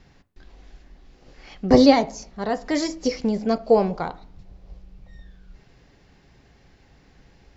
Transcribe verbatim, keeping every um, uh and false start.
блядь, расскажи стих незнакомка